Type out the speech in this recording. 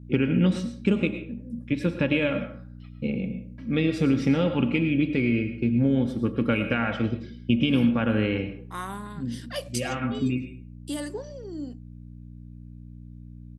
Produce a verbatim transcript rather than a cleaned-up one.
pero no creo que, que eso estaría eh, medio solucionado porque él, viste, que, que es músico, toca guitarra y tiene un par de, ah. Ay, de ampli. ¿Y algún